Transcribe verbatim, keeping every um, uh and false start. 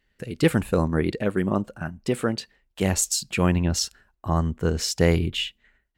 A different film read every month and different guests joining us on the stage.